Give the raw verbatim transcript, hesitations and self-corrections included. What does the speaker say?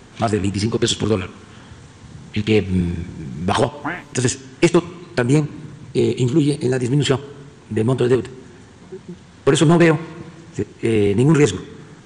más de veinticinco pesos por dólar, el que mmm, bajó. Entonces, esto también eh, influye en la disminución del monto de deuda. Por eso no veo eh, ningún riesgo